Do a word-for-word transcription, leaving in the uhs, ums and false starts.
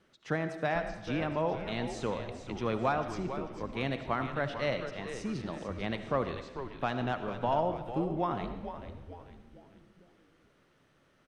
Trans fats, G M O, and soy. Enjoy wild seafood, organic farm fresh eggs, and seasonal organic produce. Find them at Revolve Food Wine.